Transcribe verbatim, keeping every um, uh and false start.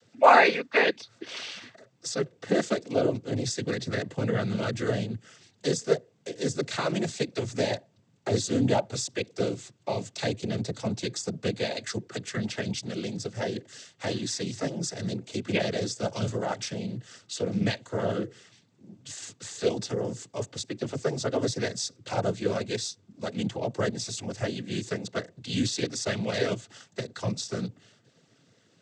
Why are you good? So perfect little mini segue to that point around the margarine is the, is the calming effect of that, a zoomed out perspective of taking into context the bigger actual picture and changing the lens of how you, how you see things, and then keeping it as the overarching sort of macro f- filter of, of perspective for things. Like obviously that's part of your, I guess, like mental operating system with how you view things, but do you see it the same way of that constant